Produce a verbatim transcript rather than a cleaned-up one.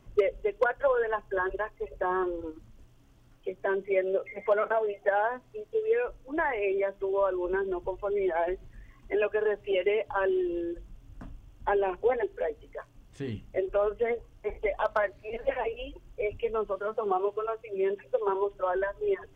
de, de cuatro de las plantas que están que están siendo, que fueron auditadas, y tuvieron, una de ellas tuvo algunas no conformidades en lo que refiere al a las buenas prácticas. Sí. Entonces, este, a partir de ahí es que nosotros tomamos conocimiento y tomamos todas las medidas